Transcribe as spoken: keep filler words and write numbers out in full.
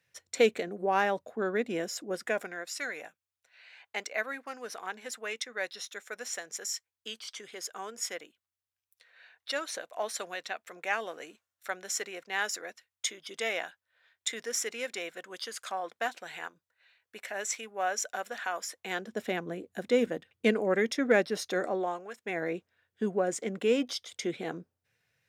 taken while Quiridius was governor of Syria, and everyone was on his way to register for the census, each to his own city. Joseph also went up from Galilee, from the city of Nazareth, to Judea, to the city of David, which is called Bethlehem, because he was of the house and the family of David, in order to register along with Mary, who was engaged to him